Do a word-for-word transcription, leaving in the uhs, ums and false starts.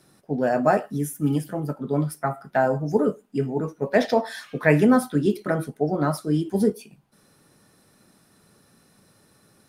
Кулеба із міністром закордонних справ Китаю говорив. І говорив про те, що Україна стоїть принципово на своїй позиції.